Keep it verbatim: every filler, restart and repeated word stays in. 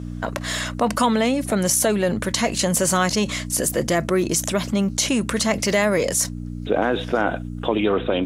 Bob Comley from the Solent Protection Society says the debris is threatening two protected areas. As that polyurethane